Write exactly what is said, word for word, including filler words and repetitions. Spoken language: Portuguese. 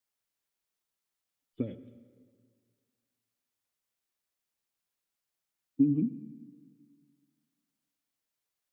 Certo. Uhum.